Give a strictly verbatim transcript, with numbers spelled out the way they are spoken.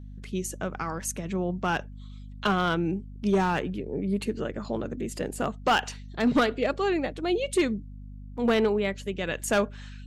piece of our schedule. But um, yeah, YouTube's like a whole nother beast in itself. But I might be uploading that to my YouTube when we actually get it. So